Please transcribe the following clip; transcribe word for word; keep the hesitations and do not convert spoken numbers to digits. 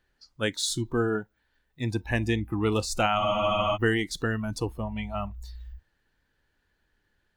like super independent guerrilla style, very experimental filming. Um,